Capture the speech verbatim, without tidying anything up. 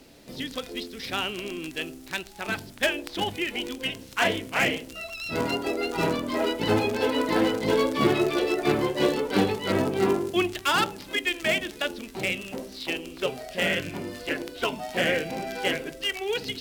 Süß uns nicht zu Schanden, kannst raspeln so viel wie du willst. Ei, wei! Und abends mit den Mädels dann zum Tänzchen. Zum Tänzchen, zum Tänzchen. Die Musik